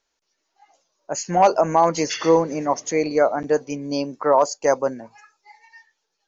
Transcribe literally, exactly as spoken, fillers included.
A small amount is grown in Australia under the name Gros Cabernet.